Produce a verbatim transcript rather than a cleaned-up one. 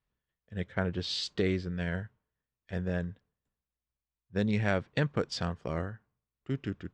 and it kind of just stays in there. And then then you have input Soundflower. Doo, doo, doo,